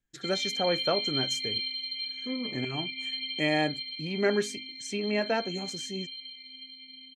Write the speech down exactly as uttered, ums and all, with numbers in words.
because that's just how I felt in that state, mm-hmm. you know? And he remembers see, seeing me at that, but he also sees